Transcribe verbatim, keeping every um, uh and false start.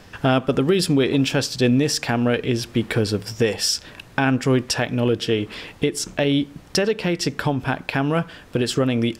Uh, but the reason we're interested in this camera is because of this Android technology. It's a dedicated compact camera, but it's running the